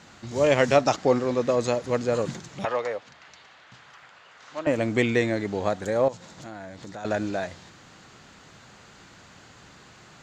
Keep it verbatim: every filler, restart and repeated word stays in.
Wala hard hat takpon ron tao sa guardia ron. Laro kayo. Mo na ilang building nga gibuhat dire oh. Ah, kuntalan nila eh.